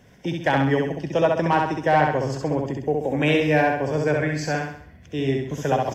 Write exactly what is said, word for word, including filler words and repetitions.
y cambió un poquito la temática, cosas como tipo comedia, cosas de risa, y pues se la